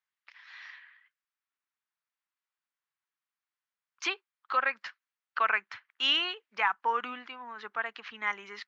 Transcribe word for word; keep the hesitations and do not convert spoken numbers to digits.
Sí, correcto, correcto. Y ya por último, José, para que finalices